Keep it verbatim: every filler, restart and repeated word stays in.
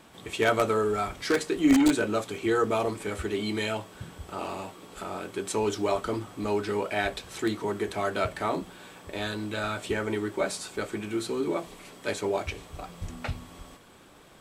If you have other uh, tricks that you use, I'd love to hear about them. Feel free to email. Uh, uh, it's always welcome. Mojo at three chord guitar dot com. And uh, if you have any requests, feel free to do so as well. Thanks for watching. Bye.